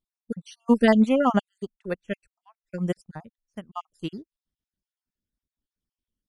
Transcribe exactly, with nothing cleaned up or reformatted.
With General Granger on a visit to a church plot from this night, Saint Mark's Hill.